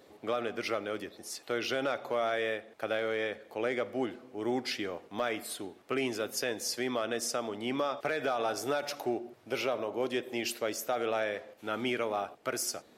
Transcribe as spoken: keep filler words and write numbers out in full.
glavne državne odvjetnice. To je žena koja je, kada joj je kolega Bulj uručio majicu Plin za cent svima, ne samo njima, predala značku državnog odvjetništva i stavila je na Mirova prsa.